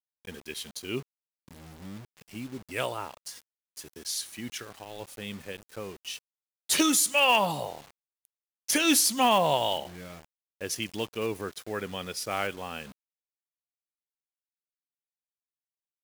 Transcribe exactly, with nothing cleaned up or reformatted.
in addition to. Mm-hmm. He would yell out to this future Hall of Fame head coach, "Too small! Too small!" Yeah. As he'd look over toward him on the sideline.